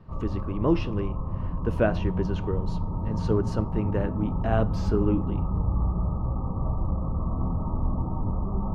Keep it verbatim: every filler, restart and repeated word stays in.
physically, emotionally, the faster your business grows. And so it's something that we absolutely